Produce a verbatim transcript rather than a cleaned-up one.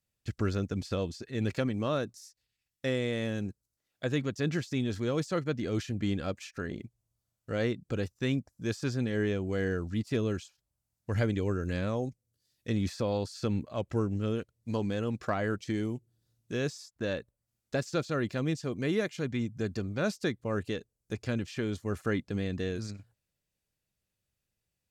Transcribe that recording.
to present themselves in the coming months. And I think what's interesting is we always talk about the ocean being upstream, right? But I think this is an area where retailers were having to order now, and you saw some upward mo- momentum prior to this, that that stuff's already coming. So it may actually be the domestic market that kind of shows where freight demand is. Mm-hmm.